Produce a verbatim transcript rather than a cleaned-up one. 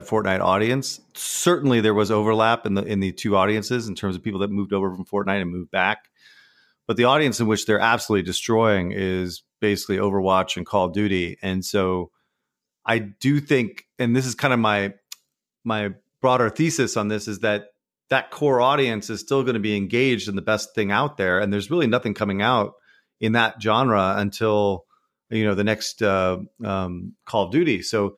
Fortnite audience. Certainly there was overlap in the in the two audiences in terms of people that moved over from Fortnite and moved back. But the audience in which they're absolutely destroying is basically Overwatch and Call of Duty. And so I do think, and this is kind of my my broader thesis on this, is that that core audience is still going to be engaged in the best thing out there. And there's really nothing coming out in that genre until, you know, the next uh, um, Call of Duty. So